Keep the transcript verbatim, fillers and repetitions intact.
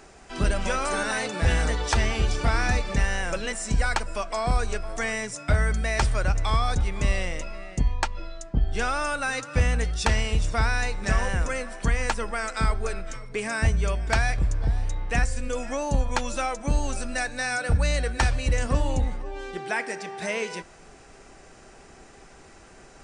Put them on time now. Finna change right now. Balenciaga for all your friends, Hermes for the argument. Your life finna change right now. Don't bring friends around I wouldn't behind your back. That's the new rule. Rules are rules. If not now, then when? If not me, then who? You're black that you paid. You